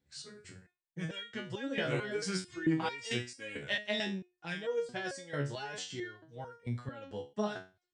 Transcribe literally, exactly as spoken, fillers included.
surgery. They're completely unaware. This is pre-basics data. And I know his passing yards last year weren't incredible, but